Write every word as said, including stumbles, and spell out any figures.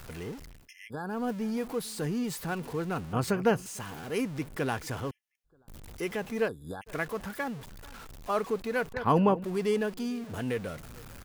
जानमा दिइएको सही स्थान खोज्न नसक्दा साह्रै दिक्क लाग्छ हौ। एकातिर यात्राको थकान, अर्कोतिर ठाउँमा पुगिँदैन कि भन्ने डर।